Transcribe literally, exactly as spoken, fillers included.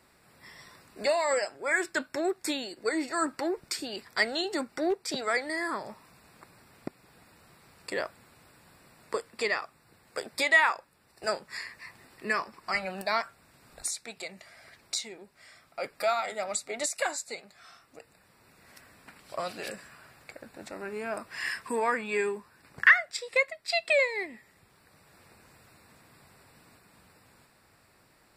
Yo, where's the booty? Where's your booty? I need your booty right now. Get out. But get out. But get out. No. No, I am not speaking to a guy that wants to be disgusting. Well, the character's already out. Who are you? I'm Chica the Chicken.